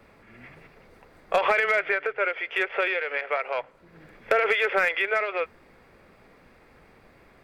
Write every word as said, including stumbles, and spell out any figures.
آخرین وضعیت ترافیکی سایر محورها. ترافیک سنگین در آزاد